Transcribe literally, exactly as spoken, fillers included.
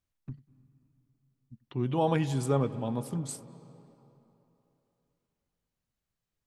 Duydum ama hiç izlemedim. Anlatır mısın?